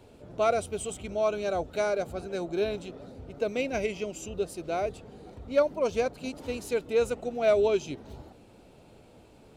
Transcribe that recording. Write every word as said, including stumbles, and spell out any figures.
para as pessoas que moram em Araucária, Fazenda Rio Grande e também na região sul da cidade. E é um projeto que a gente tem certeza, como é hoje